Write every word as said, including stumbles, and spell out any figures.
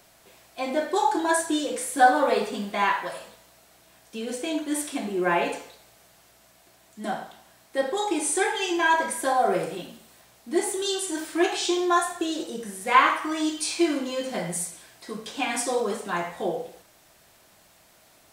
And the book must be accelerating that way. Do you think this can be right? No, the book is certainly not accelerating. This means the friction must be exactly two newtons to cancel with my pull.